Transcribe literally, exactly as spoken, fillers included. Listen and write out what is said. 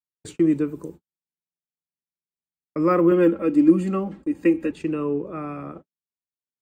extremely difficult. A lot of women are delusional. They think that, you know, uh,